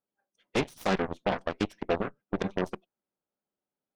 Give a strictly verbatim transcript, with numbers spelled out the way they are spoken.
Haste cider was bought by Haste Cookover, who then closed it.